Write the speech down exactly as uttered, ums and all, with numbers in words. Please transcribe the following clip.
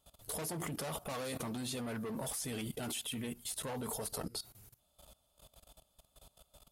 Trois ans plus tard paraît un deuxième album hors-série intitulé Histoire de Crostons.